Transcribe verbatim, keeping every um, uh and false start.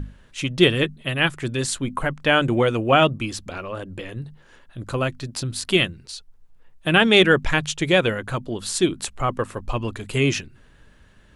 She did it, and after this we crept down to where the wild beast battle had been and collected some skins. And I made her patch together a couple of suits proper for public occasion.